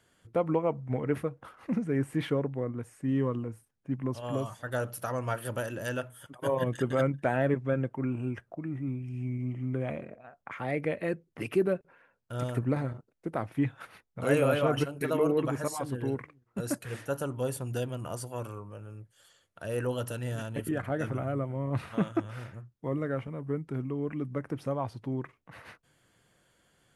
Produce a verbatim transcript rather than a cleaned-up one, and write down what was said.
كتاب لغة مقرفة زي السي شارب ولا السي ولا السي بلس اه، بلس. حاجة بتتعامل مع غباء الآلة. اه تبقى انت عارف بقى ان كل كل حاجة قد كده تكتب اه، لها تتعب فيها. يا راجل ايوه انا ايوه، شغال عشان كده هلو برضو وورد بحس سبع ان سطور سكريبتات البايثون دايما اصغر من اي لغة تانية يعني في اي حاجة في الانتاج. العالم اه. اه اه اه. بقول لك عشان ابرنت هلو وورلد بكتب سبع سطور.